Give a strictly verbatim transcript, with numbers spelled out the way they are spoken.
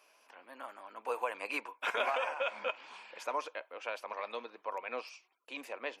No, no, no puede jugar en mi equipo. Estamos, o sea, estamos hablando de por lo menos quince al mes.